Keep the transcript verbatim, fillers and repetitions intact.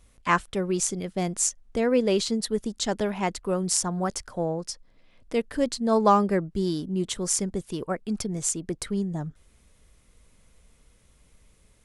After recent events, their relations with each other had grown somewhat cold. There could no longer be mutual sympathy or intimacy between them.